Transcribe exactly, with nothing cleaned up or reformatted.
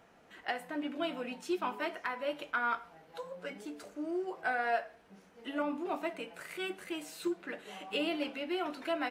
Euh, c'est un biberon évolutif en fait avec un tout petit trou. Euh, L'embout en fait est très très souple et les bébés en tout cas